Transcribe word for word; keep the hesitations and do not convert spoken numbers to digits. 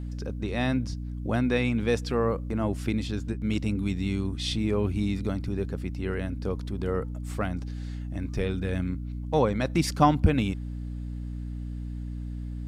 At the end, when the investor, you know, finishes the meeting with you, she or he is going to the cafeteria and talk to their friend and tell them, oh, I met this company.